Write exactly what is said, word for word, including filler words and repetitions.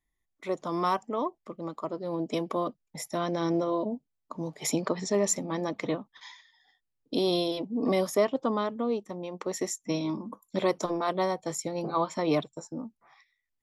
retomarlo, porque me acuerdo que en un tiempo estaba nadando como que cinco veces a la semana, creo. Y me gustaría retomarlo y también pues este, retomar la natación en aguas abiertas, ¿no?